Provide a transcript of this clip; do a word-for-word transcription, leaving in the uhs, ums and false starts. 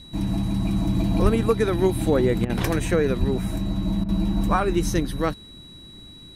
Well, let me look at the roof for you again. I want to show you the roof. A lot of these things rust.